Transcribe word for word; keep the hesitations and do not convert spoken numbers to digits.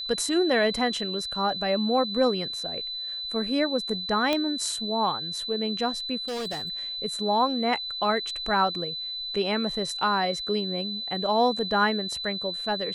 But soon their attention was caught by a more brilliant sight, for here was the diamond swan swimming just before them, its long neck arched proudly, the amethyst eyes gleaming, and all the diamond-sprinkled feathers